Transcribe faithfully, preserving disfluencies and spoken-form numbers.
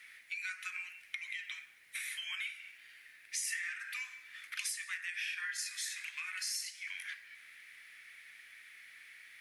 engatando no plug do fone, certo? Você vai deixar seu celular assim, ó.